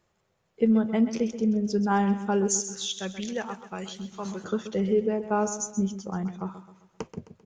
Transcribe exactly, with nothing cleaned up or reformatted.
Im unendlich-dimensionalen Fall ist das stabile Abweichen vom Begriff der Hilbert-Basis nicht so einfach.